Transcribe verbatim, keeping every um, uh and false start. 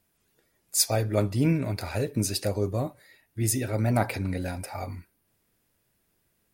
Zwei Blondinen unterhalten sich darüber, wie sie ihre Männer kennengelernt haben.